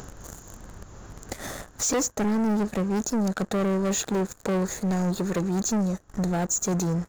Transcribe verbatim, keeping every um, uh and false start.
Все страны Евровидения, которые вошли в полуфинал Евровидения двадцать один.